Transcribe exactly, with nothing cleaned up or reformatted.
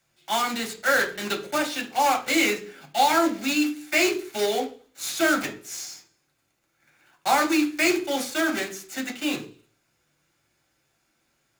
on this earth. And the question is, are we faithful servants? Are we faithful servants to the King?